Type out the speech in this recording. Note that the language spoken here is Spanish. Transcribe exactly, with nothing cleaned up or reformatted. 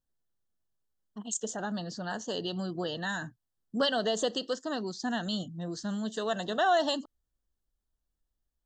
Ay, es que esa también es una serie muy buena. Bueno, de ese tipo es que me gustan a mí, me gustan mucho. Bueno, yo me voy